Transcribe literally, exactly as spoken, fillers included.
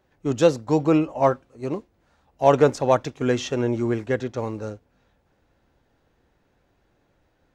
You just Google or you know organs of articulation and you will get it on the